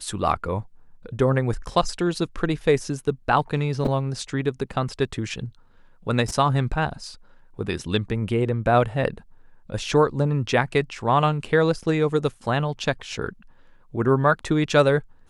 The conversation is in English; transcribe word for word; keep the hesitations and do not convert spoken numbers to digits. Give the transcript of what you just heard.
Sulaco, adorning with clusters of pretty faces the balconies along the street of the Constitution, when they saw him pass, with his limping gait and bowed head, a short linen jacket drawn on carelessly over the flannel check shirt, would remark to each other,